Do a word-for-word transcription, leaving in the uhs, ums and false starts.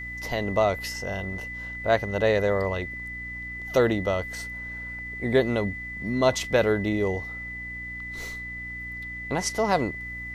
ten bucks, and back in the day they were like thirty bucks. You're getting a much better deal. And I still haven't